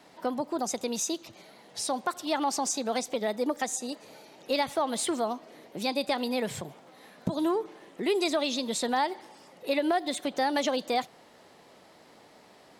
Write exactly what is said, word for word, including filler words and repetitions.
comme beaucoup dans cet hémicycle, sont particulièrement sensibles au respect de la démocratie et la forme, souvent, vient déterminer le fond. Pour nous, l'une des origines de ce mal est le mode de scrutin majoritaire